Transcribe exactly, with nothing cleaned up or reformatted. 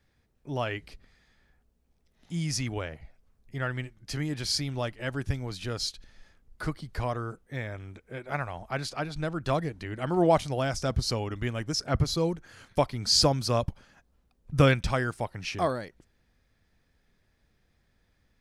like easy way. You know what I mean? To me, it just seemed like everything was just cookie cutter, and it, I don't know. I just I just never dug it, dude. I remember watching the last episode and being like, this episode fucking sums up the entire fucking shit. All right.